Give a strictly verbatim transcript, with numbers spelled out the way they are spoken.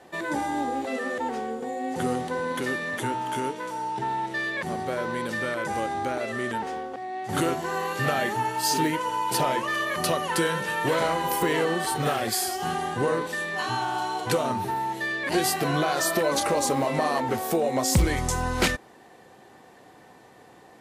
Good, good, good, good. Not bad meaning bad, but bad meaning good night. Sleep tight, tucked in where it feels nice. Work done. It's them last thoughts crossing my mind before my sleep.